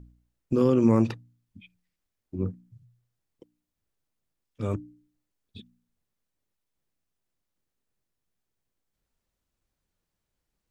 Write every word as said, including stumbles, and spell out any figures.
Doğru, mantıklı. Ha,